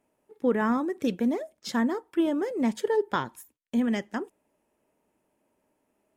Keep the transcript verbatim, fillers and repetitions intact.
පුරාම තිබෙන ජනප්‍රියම natural parks එහෙම නැත්නම්